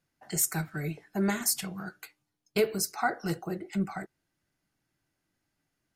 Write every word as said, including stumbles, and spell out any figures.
discovery the masterwork. It was part liquid and part